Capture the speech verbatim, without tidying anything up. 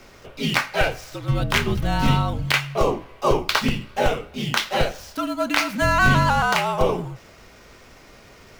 E S. Turn on the doodles now. O O D L E S. Turn on the doodles now. O